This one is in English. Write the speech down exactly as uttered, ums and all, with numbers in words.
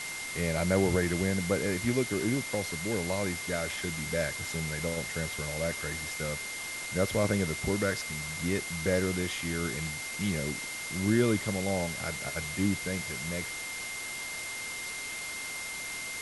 And I know we're ready to win. But if you look, if you look across the board, a lot of these guys should be back, assuming they don't transfer and all that crazy stuff. That's why I think if the quarterbacks can get better this year and, you know, really come along, I, I do think that next